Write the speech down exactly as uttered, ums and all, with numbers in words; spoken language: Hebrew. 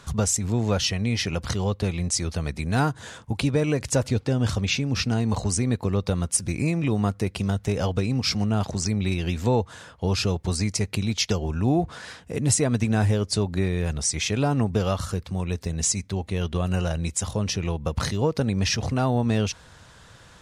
בסיבוב השני של הבחירות לנשיאות המדינה. הוא קיבל קצת יותר מ-חמישים ושניים אחוזים מקולות המצביעים, לעומת כמעט ארבעים ושמונה אחוזים ליריבו, ראש האופוזיציה קיליץ' דרולו. נשיא המדינה הרצוג, הנשיא שלנו, ברך אתמול את נשיא טורקיה ארדואן על הניצחון שלו בבחירות. אני משוכנע, הוא אומר,